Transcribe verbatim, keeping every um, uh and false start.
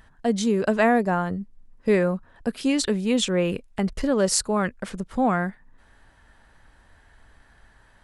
a Jew of Aragon, who, accused of usury and pitiless scorn for the poor,